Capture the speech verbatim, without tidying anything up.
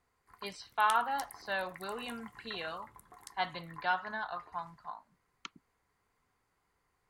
His father, Sir William Peel, had been Governor of Hong Kong.